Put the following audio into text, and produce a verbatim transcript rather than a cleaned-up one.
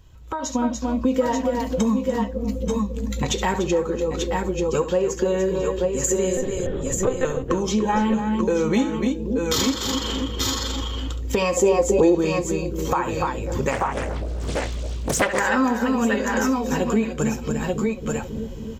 First one, we got, boom, boom. Not your average joker, not your average joker. Your play is good, your play is yes it is, yes it is. Uh, bougie line, uh, we, we, uh, we. Fancy, we, we, fancy, fire, fire, with that fire. I don't know, I don't know, I don't agree, but I, but I agree, but I.